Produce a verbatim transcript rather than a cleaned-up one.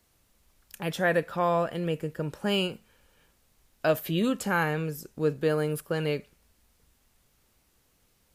I tried to call and make a complaint a few times with Billings Clinic,